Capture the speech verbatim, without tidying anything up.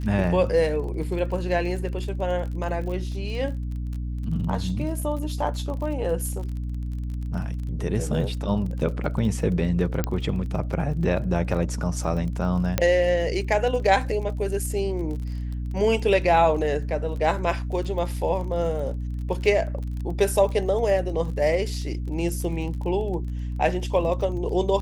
É. Eu fui pra Porto de Galinhas, depois fui pra Maragogi. Hum. Acho que são os estados que eu conheço. Ah, interessante. Então deu pra conhecer bem, deu pra curtir muito a praia, dar aquela descansada então, né? É, e cada lugar tem uma coisa assim muito legal, né? Cada lugar marcou de uma forma... Porque o pessoal que não é do Nordeste, nisso me incluo, a gente coloca o